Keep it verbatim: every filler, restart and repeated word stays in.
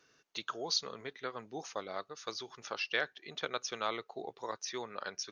Die großen und mittleren Buchverlage versuchen verstärkt internationale Kooperationen einzugehen.